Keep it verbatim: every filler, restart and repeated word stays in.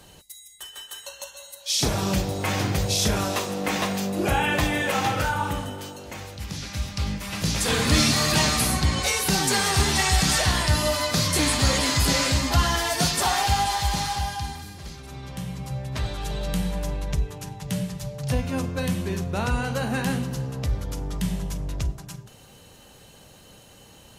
Take your baby by the hand.